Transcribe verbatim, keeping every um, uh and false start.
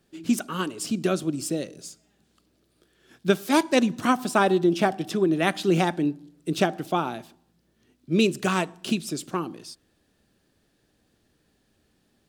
He's honest. He does what he says. The fact that he prophesied it in chapter two and it actually happened in chapter five means God keeps his promise.